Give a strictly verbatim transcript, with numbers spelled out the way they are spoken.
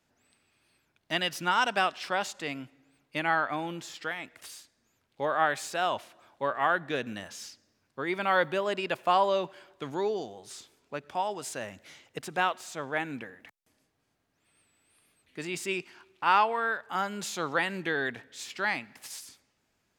And it's not about trusting in our own strengths or ourself or our goodness or even our ability to follow the rules, like Paul was saying. It's about surrendered. Because you see, our unsurrendered strengths